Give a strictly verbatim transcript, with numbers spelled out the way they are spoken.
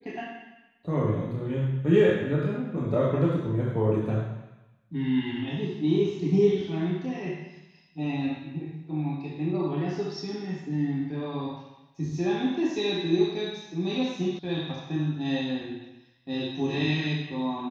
¿Qué tal? Todo bien, todo bien. Oye, la otra vez me preguntaba cuál es tu comida favorita. Mm, es difícil, realmente eh, es como que tengo varias opciones, eh, pero sinceramente si te digo que es medio simple el pastel, el, el puré con